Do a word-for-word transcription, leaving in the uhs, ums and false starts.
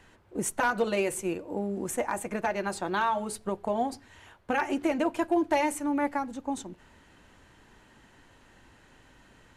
o Estado, leia-se, a Secretaria Nacional, os PROCONs, para entender o que acontece no mercado de consumo.